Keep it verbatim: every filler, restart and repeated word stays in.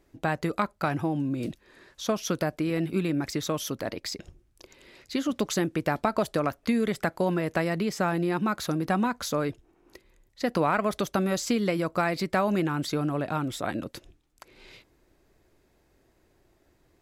päätyi akkain hommiin, sossutätien ylimmäksi sossutädiksi. Sisustuksen pitää pakosti olla tyyristä, komeata ja designia maksoi mitä maksoi. Se tuo arvostusta myös sille, joka ei sitä omin ansion ole ansainnut.